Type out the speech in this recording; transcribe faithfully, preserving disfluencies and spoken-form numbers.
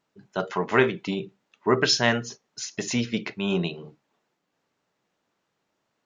that for brevity represents specific meaning.